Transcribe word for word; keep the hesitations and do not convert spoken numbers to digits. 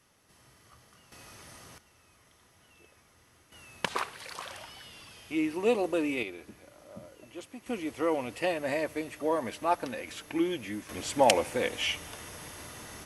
He's a little bit aided. Uh, just because you're throwing a ten and a half inch worm, it's not going to exclude you from smaller fish.